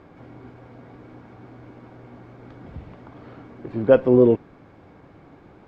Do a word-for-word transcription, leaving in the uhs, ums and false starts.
If you've got the little